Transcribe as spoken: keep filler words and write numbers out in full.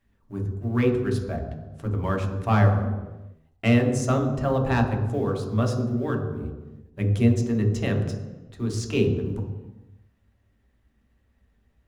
with great respect for the Martian firearm, and some telepathic force must have warned me against an attempt to escape and